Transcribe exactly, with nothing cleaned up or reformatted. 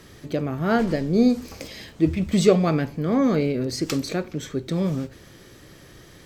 Camarades, amis, depuis plusieurs mois maintenant, et c'est comme cela que nous souhaitons